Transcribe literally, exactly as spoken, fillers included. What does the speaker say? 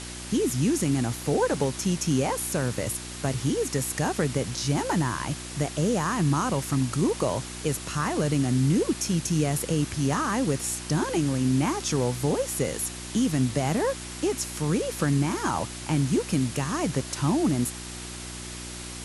He's using an affordable T T S service, but he's discovered that Gemini, the A I model from Google, is piloting a new T T S A P I with stunningly natural voices. Even better, it's free for now, and you can guide the tone and